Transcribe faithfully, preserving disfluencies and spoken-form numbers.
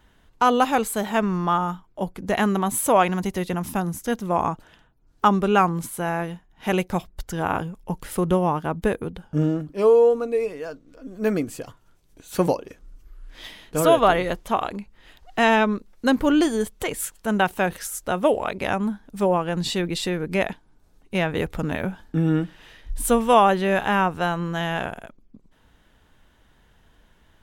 Alla höll sig hemma och det enda man såg när man tittade ut genom fönstret var ambulanser, helikoptrar och Foodora-bud. Mm. Jo, men det, ja, det minns jag. Så var det ju. Det Så var det ju ett tag. Um, men politiskt, den där första vågen, våren tjugo tjugo, är vi ju på nu. Mm. Så var ju även... Uh,